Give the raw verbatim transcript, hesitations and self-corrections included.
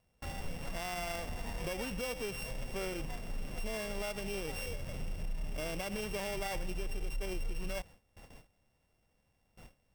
Uh, but we built this for ten, eleven years. And that means a whole lot when you get to the stage, because you know